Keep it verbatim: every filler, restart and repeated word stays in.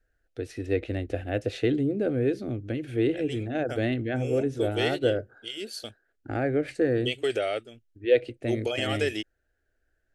Pesquisei aqui na internet, achei linda mesmo, bem É verde, né? linda, Bem, bem muito verde. arborizada. Isso, Ai, gostei. bem cuidado. Vi aqui que O tem, banho é uma tem, delícia.